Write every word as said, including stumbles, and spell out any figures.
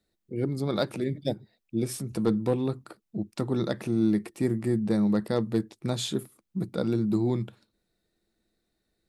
غير نظام الاكل، انت لسه انت بتبلك وبتاكل الاكل كتير جدا، وبعد كده بتتنشف، بتقلل دهون.